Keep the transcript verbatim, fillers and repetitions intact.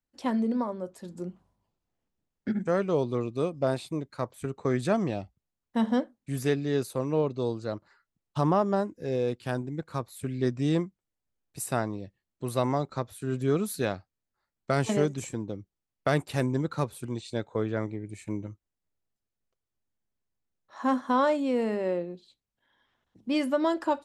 Kendini mi anlatırdın? Şöyle olurdu. Ben şimdi kapsül koyacağım ya. Hı hı. yüz elli yıl sonra orada olacağım. Tamamen e, kendimi kapsüllediğim bir saniye. Bu zaman kapsülü diyoruz ya. Ben şöyle Evet. düşündüm. Ben kendimi kapsülün içine koyacağım gibi düşündüm. Ha hayır. Bir zaman